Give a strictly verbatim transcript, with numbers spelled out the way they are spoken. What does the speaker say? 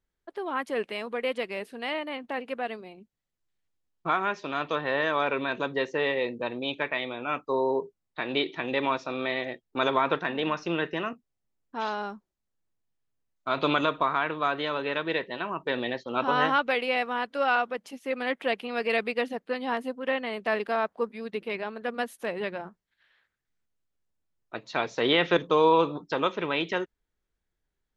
तो वहां चलते हैं, वो बढ़िया जगह है, सुना है नैनीताल के बारे में। हाँ हाँ, सुना तो है। और मतलब जैसे गर्मी का टाइम है ना, तो ठंडी ठंडे मौसम में मतलब वहाँ तो ठंडी हम्म। मौसम रहती है ना। हाँ हाँ, तो मतलब पहाड़ वादियाँ वगैरह भी रहते हैं ना वहाँ पे, मैंने सुना तो हाँ है। हाँ, बढ़िया है वहाँ तो। आप अच्छे से मतलब ट्रैकिंग वगैरह भी कर सकते हो, जहाँ से पूरा नैनीताल का आपको व्यू दिखेगा, मतलब मस्त है जगह। अच्छा, सही है फिर तो। चलो फिर वहीं चल।